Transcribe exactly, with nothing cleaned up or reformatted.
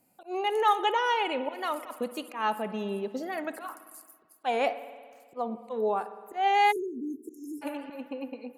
งั้นน้องก็ได้ดิเพราะว่าน้องกลับพฤศจิกาพอดี เพราะฉะนั้นมันก็เป๊ะลงตัว เจ๊ดีใจ